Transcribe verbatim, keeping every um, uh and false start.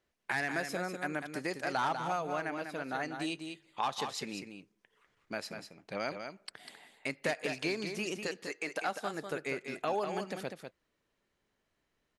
انا مثلا انا ابتديت العبها وانا مثلا عندي عشر سنين، مثلا. تمام. انت الجيمز دي انت انت اصلا الت- الاول ما انت